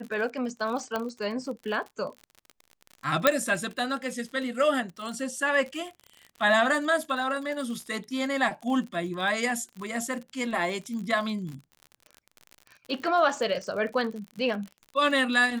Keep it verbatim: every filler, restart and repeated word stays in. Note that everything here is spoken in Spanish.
el pelo que me está mostrando usted en su plato. Ah, pero está aceptando que sí es pelirroja. Entonces, ¿sabe qué? Palabras más, palabras menos, usted tiene la culpa y vaya, voy a hacer que la echen ya mismo. ¿Y cómo va a ser eso? A ver, cuenten, díganme. Ponerla en